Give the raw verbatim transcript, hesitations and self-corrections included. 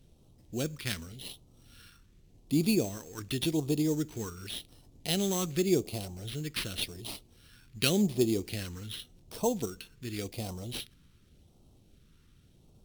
web cameras, D V R or digital video recorders, analog video cameras and accessories, domed video cameras, covert video cameras,